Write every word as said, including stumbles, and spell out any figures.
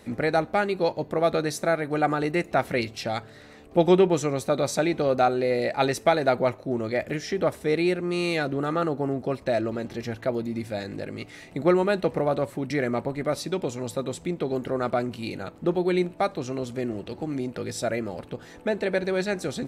In preda al panico ho provato ad estrarre quella maledetta freccia. Poco dopo sono stato assalito dalle, alle spalle da qualcuno che è riuscito a ferirmi ad una mano con un coltello mentre cercavo di difendermi. In quel momento ho provato a fuggire, ma pochi passi dopo sono stato spinto contro una panchina. Dopo quell'impatto sono svenuto, convinto che sarei morto. Mentre perdevo i sensi ho sentito